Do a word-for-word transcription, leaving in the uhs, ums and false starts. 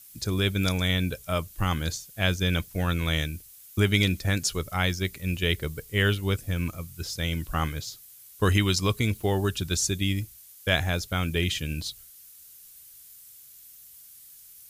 to live in the land of promise, as in a foreign land, living in tents with Isaac and Jacob, heirs with him of the same promise. For he was looking forward to the city that has foundations,